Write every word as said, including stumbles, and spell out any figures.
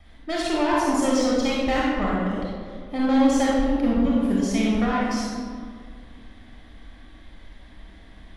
Mister Watson says he'll take back part of it and let us have pink and blue for the same price.